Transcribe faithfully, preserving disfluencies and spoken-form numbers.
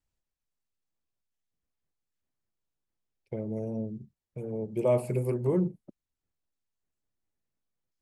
تمام. آه، بيلعب في ليفربول.